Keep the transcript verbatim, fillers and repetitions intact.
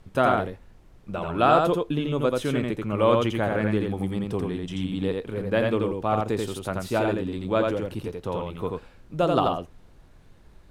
tale. Da un lato, l'innovazione tecnologica rende il movimento leggibile, rendendolo parte sostanziale del linguaggio architettonico, dall'altro